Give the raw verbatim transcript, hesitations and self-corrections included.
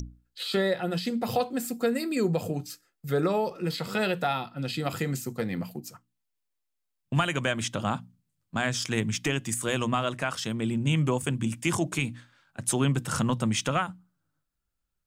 שאנשים פחות מסוכנים יהיו בחוץ, ולא לשחרר את האנשים הכי מסוכנים החוצה. ומה לגבי המשטרה? מה יש למשטרת ישראל לומר על כך שהם מלינים באופן בלתי חוקי עצורים בתחנות המשטרה?